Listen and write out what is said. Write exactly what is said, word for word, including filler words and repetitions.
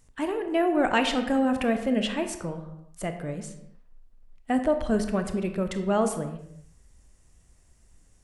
"I don't know where I shall go after I finish high school," said Grace. "Ethel Post wants me to go to Wellesley."